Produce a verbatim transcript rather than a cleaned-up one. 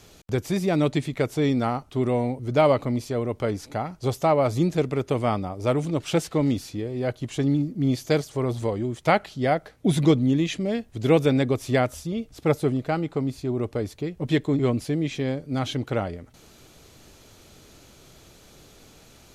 Decyzja notyfikacyjna, którą wydała Komisja Europejska, została zinterpretowana zarówno przez Komisję, jak i przez Ministerstwo Rozwoju, tak jak uzgodniliśmy w drodze negocjacji z pracownikami Komisji Europejskiej opiekującymi się naszym krajem.